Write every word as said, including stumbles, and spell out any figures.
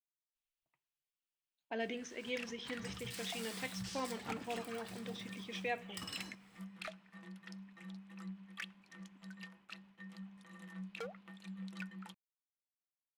Allerdings ergeben sich hinsichtlich verschiedener Textformen und Anforderungen auch unterschiedliche Schwerpunkte.